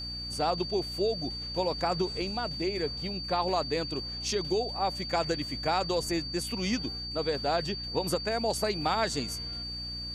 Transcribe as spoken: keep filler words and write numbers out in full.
por fogo colocado em madeira, que um carro lá dentro chegou a ficar danificado, ou a ser destruído. Na verdade, vamos até mostrar imagens